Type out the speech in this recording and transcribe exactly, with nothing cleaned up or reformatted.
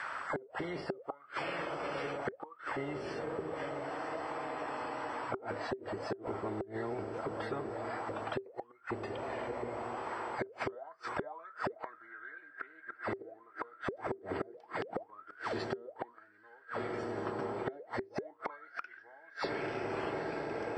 the peace of God, the good peace. I think it's over now. Oops, I'll take a look at the false pellets. They can be really big if you want to touch it. I'm not going to disturb them anymore. At the same place it was.